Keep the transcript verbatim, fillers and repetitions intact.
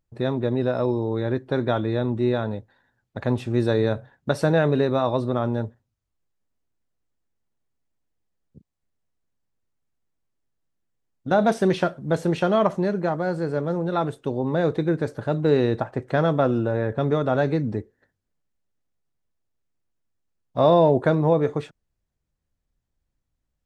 ايام جميله قوي، ويا ريت ترجع الايام دي يعني. ما كانش فيه زيها، بس هنعمل ايه بقى غصب عننا. لا بس مش ه... بس مش هنعرف نرجع بقى زي زمان ونلعب استغماية وتجري تستخبى تحت الكنبه اللي كان بيقعد عليها جدك. اه، وكان هو بيخش.